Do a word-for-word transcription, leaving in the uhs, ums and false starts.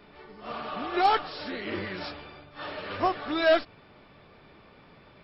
Nazis! A blessed